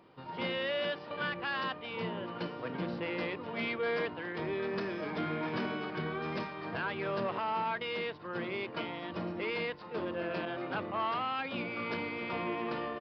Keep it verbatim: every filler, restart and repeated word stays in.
Just like I did when you said we were through. Now your heart is breaking, it's good enough for you.